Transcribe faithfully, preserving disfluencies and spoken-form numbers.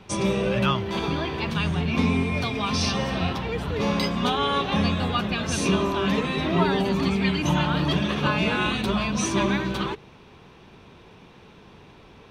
I know. I feel like at my wedding, they'll walk down to Mom, like they'll walk down to a Beatles song. Or This Is Really Fun by uh, December.